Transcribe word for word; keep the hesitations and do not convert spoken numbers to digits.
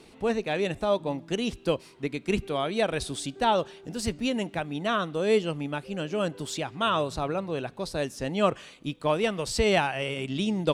después de que habían estado con Cristo, de que Cristo había resucitado. Entonces vienen caminando ellos, me imagino yo, entusiasmados, hablando de las cosas del Señor y codeándose, eh, lindo